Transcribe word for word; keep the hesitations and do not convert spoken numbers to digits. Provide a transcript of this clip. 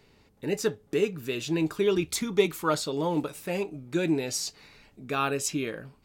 And it's a big vision and clearly too big for us alone, but thank goodness God is here.